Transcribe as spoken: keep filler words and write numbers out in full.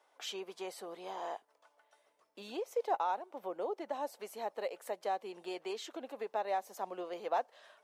ශ්‍රී විජේසූරිය ඊයේ සිට ආරම්භ වුණු දෙදහස් විසිහතර එක්සත් ජාතීන්ගේ දේශගුණික විපර්යාස සමුළුවේ හෙවත්